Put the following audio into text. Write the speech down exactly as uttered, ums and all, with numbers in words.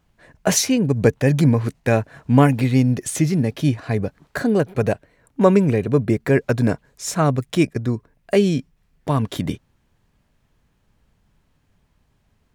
ꯑꯁꯦꯡꯕ ꯕꯠꯇꯔꯒꯤ ꯃꯍꯨꯠꯇ ꯃꯥꯔꯒꯔꯤꯟ ꯁꯤꯖꯤꯟꯅꯈꯤ ꯍꯥꯏꯕ ꯈꯪꯂꯛꯄꯗ ꯃꯃꯤꯡ ꯂꯩꯔꯕ ꯕꯦꯀꯔ ꯑꯗꯨꯅ ꯁꯥꯕ ꯀꯦꯛ ꯑꯗꯨ ꯑꯩ ꯄꯥꯝꯈꯤꯗꯦ ꯫